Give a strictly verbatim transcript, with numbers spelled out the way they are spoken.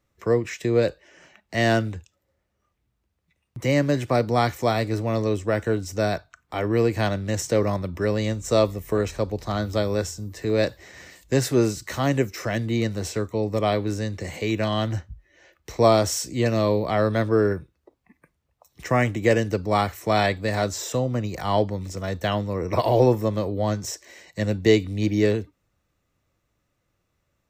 approach to it. And Damage by Black Flag is one of those records that I really kind of missed out on the brilliance of the first couple times I listened to it. This was kind of trendy in the circle that I was in to hate on. Plus, you know, I remember trying to get into Black Flag. They had so many albums, and I downloaded all of them at once in a big media